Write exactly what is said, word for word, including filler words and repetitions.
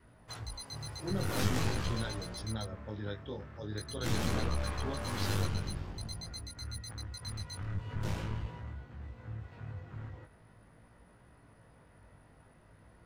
Una persona funcionària designada pel director o directora general actua com a secretari.